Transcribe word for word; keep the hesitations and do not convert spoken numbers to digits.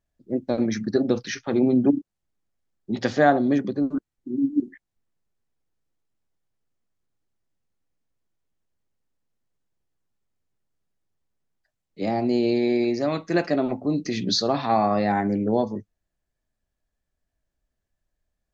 انت مش بتقدر تشوفها اليومين دول. انت فعلا مش بتقدر. يعني زي ما قلت لك انا ما كنتش بصراحه يعني اللي هو في